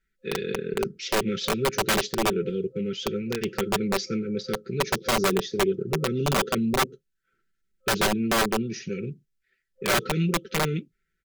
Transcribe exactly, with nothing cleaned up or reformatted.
e, şey maçlarında çok eleştiri geliyordu. Avrupa maçlarında Icardi'nin beslenmemesi hakkında çok fazla eleştiri geliyordu. Ben bunun Okan Buruk özelliğinde olduğunu düşünüyorum. E, Okan Buruk'tan